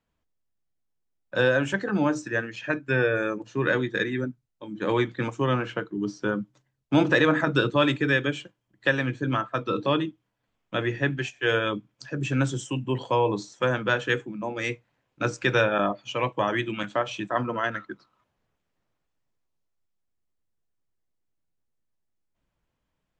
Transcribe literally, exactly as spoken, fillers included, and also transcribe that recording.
آه، انا مش فاكر الممثل، يعني مش حد آه، مشهور قوي تقريبا، او مش- أو يمكن مشهور انا مش فاكره، بس آه، المهم تقريبا حد ايطالي كده يا باشا، بيتكلم الفيلم عن حد ايطالي ما بيحبش آه، ما بيحبش الناس السود دول خالص، فاهم بقى؟ شايفهم ان هم ايه، ناس كده حشرات وعبيد وما ينفعش يتعاملوا معانا كده.